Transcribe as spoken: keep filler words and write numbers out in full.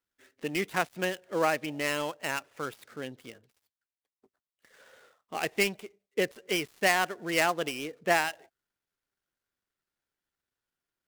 The New Testament arriving now at First Corinthians. I think it's a sad reality that